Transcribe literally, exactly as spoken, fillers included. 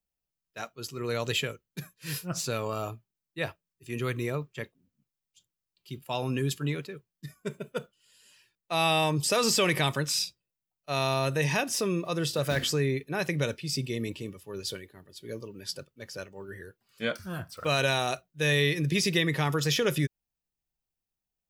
that was literally all they showed. So, uh, yeah, if you enjoyed Neo, check, keep following news for Neo too. um, so that was a Sony conference. Uh, they had some other stuff actually. Now I think about it, P C gaming came before the Sony conference. We got a little mixed up, mixed out of order here. Yeah, that's right. But uh, they in the P C gaming conference, they showed a few.